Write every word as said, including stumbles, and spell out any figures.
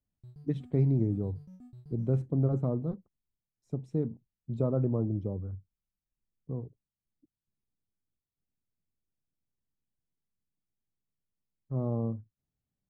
List कहीं नहीं गई जॉब। ये दस पंद्रह साल तक सबसे ज़्यादा डिमांडिंग जॉब है। तो हाँ,